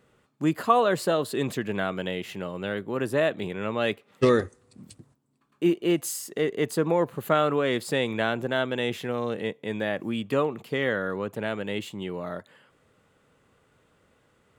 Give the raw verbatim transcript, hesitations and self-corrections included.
we call ourselves interdenominational, and they're like, what does that mean? And I'm like, sure. It, it's it, it's a more profound way of saying non-denominational in, in that we don't care what denomination you are.